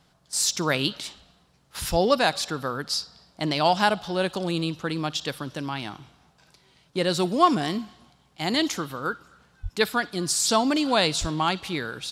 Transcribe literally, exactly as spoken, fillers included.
straight, full of extroverts, and they all had a political leaning pretty much different than my own. Yet as a woman, an introvert, different in so many ways from my peers,